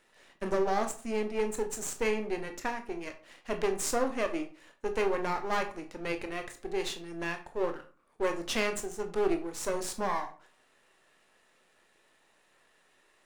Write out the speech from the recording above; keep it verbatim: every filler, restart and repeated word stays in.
and the loss the Indians had sustained in attacking it had been so heavy that they were not likely to make an expedition in that quarter, where the chances of booty were so small.